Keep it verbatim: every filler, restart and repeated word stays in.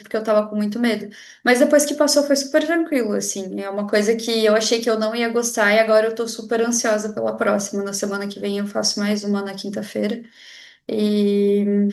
porque eu tava com muito medo. Mas depois que passou foi super tranquilo, assim. É uma coisa que eu achei que eu não ia gostar e agora eu tô super ansiosa pela próxima. Na semana que vem eu faço mais uma na quinta-feira. E